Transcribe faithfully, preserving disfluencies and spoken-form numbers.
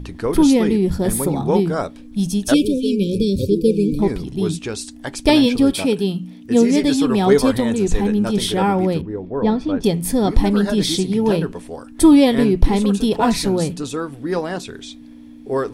住院率和死亡率，以及接种疫苗的合格人口比例。该研究确定，纽约的疫苗接种率排名第十二位，阳性检测排名第十一位，住院率排名第二十位。